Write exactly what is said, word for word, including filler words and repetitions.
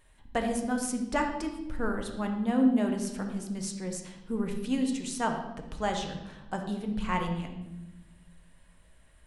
But his most seductive purrs won no notice from his mistress, who refused herself the pleasure of even patting him.